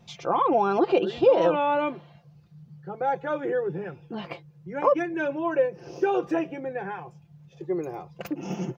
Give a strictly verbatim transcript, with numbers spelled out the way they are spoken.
Strong one. Look at you. On him. Come back over here with him. Look. You ain't oh. getting no more than. Don't take him in the house. Stick him in the house.